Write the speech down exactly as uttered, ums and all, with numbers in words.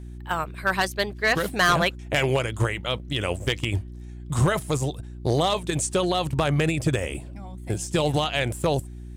um, her husband, Griff, Griff Malik. Yeah. And what a great, uh, you know, Vicki. Griff was loved and still loved by many today. Oh, thank and still you. Lo- and still